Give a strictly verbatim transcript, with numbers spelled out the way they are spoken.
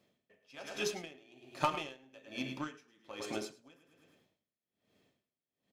Just as many come in that need bridge replacements with